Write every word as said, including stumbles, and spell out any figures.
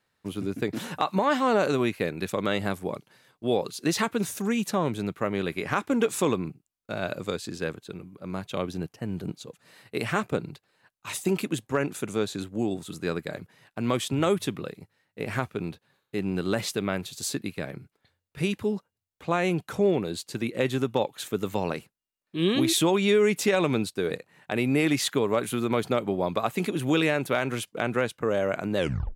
with the thing. Uh, my highlight of the weekend, if I may have one, was this happened three times in the Premier League. It happened at Fulham uh, versus Everton, a match I was in attendance of. It happened, I think it was Brentford versus Wolves was the other game, and most notably, it happened in the Leicester-Manchester City game. People playing corners to the edge of the box for the volley. Mm. We saw Yuri Tielemans do it, and he nearly scored, right, which was the most notable one. But I think it was Willian to Andres, Andres Pereira, and then